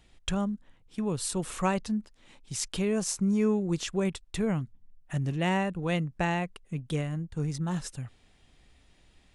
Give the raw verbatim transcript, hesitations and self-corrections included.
Tom, he was so frightened, he scarce knew which way to turn, and the lad went back again to his master.